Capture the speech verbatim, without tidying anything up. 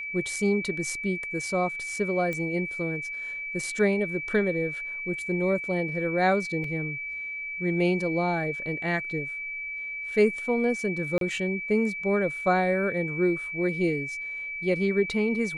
which seemed to bespeak the soft, civilizing influence, the strain of the primitive, which the Northland had aroused in him, remained alive and active. Faithfulness and devotion, things born of fire and roof, were his, yet he retained his